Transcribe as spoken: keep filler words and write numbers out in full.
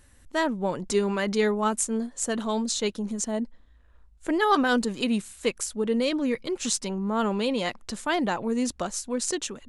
"That won't do, my dear Watson," said Holmes, shaking his head. "For no amount of iddy fix would enable your interesting monomaniac to find out where these busts were situated.